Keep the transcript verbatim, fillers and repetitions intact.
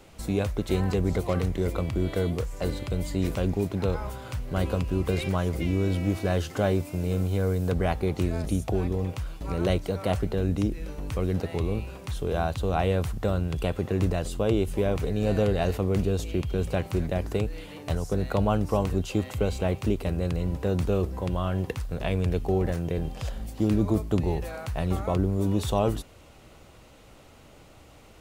So you have to change a bit according to your computer. But as you can see, if I go to the my computer's my U S B flash drive, name here in the bracket is D colon, like a capital D, forget the colon. So yeah, so I have done capital D. That's why if you have any other alphabet, just replace that with that thing and open the command prompt with shift plus right click and then enter the command, I mean the code, and then you will be good to go and your problem will be solved.